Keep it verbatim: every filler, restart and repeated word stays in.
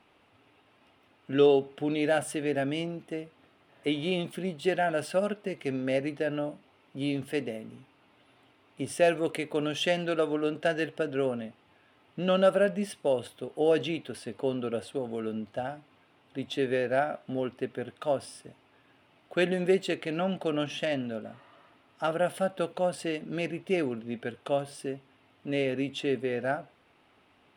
lo punirà severamente e gli infliggerà la sorte che meritano gli infedeli. Il servo che, conoscendo la volontà del padrone, non avrà disposto o agito secondo la sua volontà, riceverà molte percosse. Quello invece che, non conoscendola, avrà fatto cose meritevoli di percosse, ne riceverà